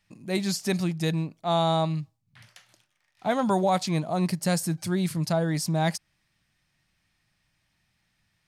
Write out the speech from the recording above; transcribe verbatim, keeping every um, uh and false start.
They just simply didn't. Um, I remember watching an uncontested three from Tyrese Maxey.